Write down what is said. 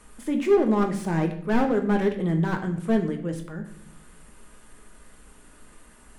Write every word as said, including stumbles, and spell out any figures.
As they drew alongside, Growler muttered in a not unfriendly whisper,